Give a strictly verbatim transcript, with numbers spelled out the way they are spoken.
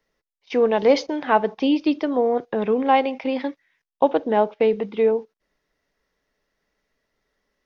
Sjoernalisten hawwe tiisdeitemoarn in rûnleiding krigen op it melkfeebedriuw.